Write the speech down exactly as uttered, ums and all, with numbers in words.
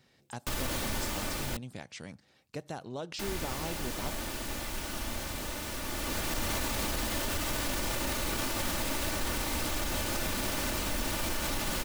At the Swansky Manufacturing. Get that luxury vibe without...